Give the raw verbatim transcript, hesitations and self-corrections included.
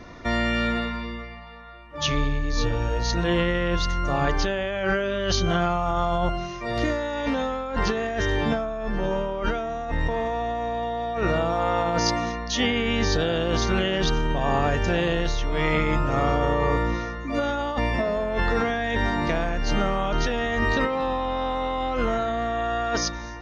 Jesus lives, thy terrors now can no death no more appall us. Jesus lives, by this we know, thou, O grave, canst not enthrall us.